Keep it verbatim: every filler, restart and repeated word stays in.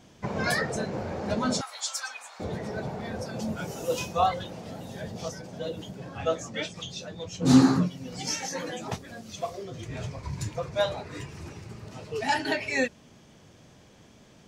Der Mann schafft nicht zwei Das Sparen, fast im Platz, das muss ich einmal schon von ihm. Ich mach ohne Riemen, ich mach Bernhard. Bernhard.